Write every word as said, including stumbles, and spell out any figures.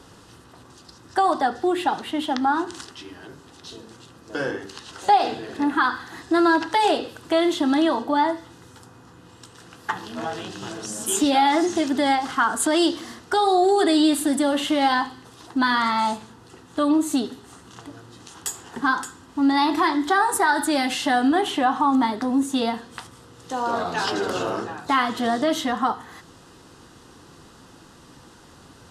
够的部首是什么？被。被，很好。那么被跟什么有关？钱，对不对？好，所以购物的意思就是买东西。好，我们来看张小姐什么时候买东西？打折。打折的时候。